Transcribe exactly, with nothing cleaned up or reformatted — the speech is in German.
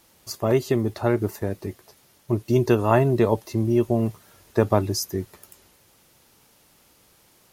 aus weichem Metall gefertigt und diente rein der Optimierung der Ballistik.